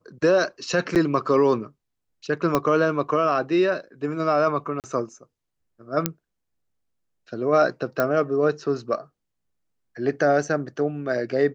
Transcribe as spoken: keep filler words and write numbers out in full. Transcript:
ده شكل المكرونة. شكل المكرونة اللي هي المكرونة العادية دي بنقول عليها مكرونة صلصة. تمام. فاللي هو انت بتعملها بالوايت صوص بقى، اللي انت مثلا بتقوم جايب